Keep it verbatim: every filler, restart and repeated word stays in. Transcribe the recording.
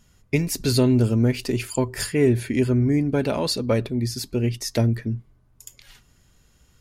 Insbesondere möchte ich Frau Krehl für ihre Mühen bei der Ausarbeitung dieses Berichts danken.